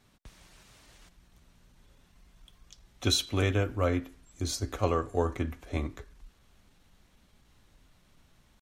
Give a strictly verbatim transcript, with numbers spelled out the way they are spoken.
Displayed at right is the color orchid pink.